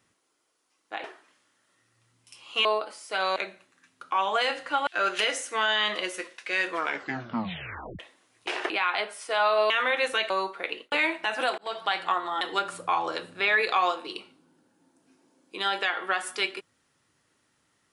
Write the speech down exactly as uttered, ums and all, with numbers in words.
Bye. So olive color. Oh, this one is a good one. Yeah, it's so hammered is like so pretty. That's what it looked like online. It looks olive, very olivey. You know, like that rustic